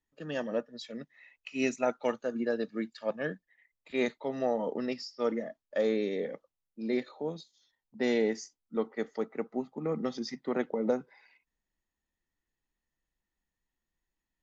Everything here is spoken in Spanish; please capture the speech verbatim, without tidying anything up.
que me llamó la atención, que es la corta vida de Brit Turner, que es como una historia eh, lejos de lo que fue Crepúsculo. No sé si tú recuerdas.